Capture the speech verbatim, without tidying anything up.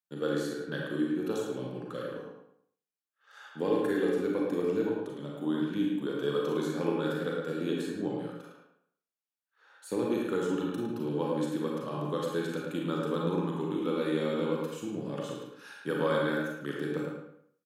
ja välissä näkyi jo taskulan purkailua. Valkeillat lepattivat levottomina kuin liikkujat eivät olisi halunneet herättää liiaksi huomiota. Salavihkaisuuden tuntua vahvistivat aamukasteista kimmeltävän nurmikon yllä leijailevat sumuharsut ja vaineet, milteipä